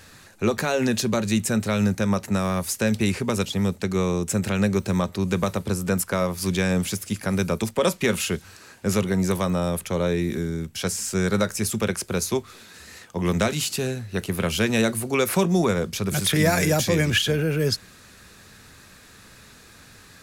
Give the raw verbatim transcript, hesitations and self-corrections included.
Lokalny czy bardziej centralny temat na wstępie i chyba zaczniemy od tego centralnego tematu. Debata prezydencka z udziałem wszystkich kandydatów. Po raz pierwszy zorganizowana wczoraj y, przez redakcję Super Expressu. Oglądaliście? Jakie wrażenia? Jak w ogóle formułę przede wszystkim? Znaczy ja, ja powiem szczerze, że jest